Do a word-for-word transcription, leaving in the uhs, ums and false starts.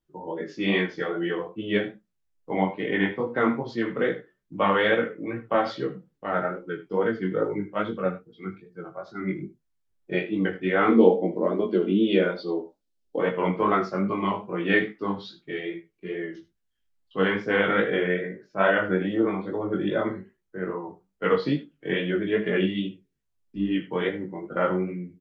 o de ciencia o de biología, como que en estos campos siempre va a haber un espacio para los lectores, siempre va a haber un espacio para las personas que se la pasan eh, investigando o comprobando teorías o, o de pronto lanzando nuevos proyectos que, que suelen ser eh, sagas de libros, no sé cómo se le llame, pero, pero sí, eh, yo diría que ahí sí podrías encontrar un,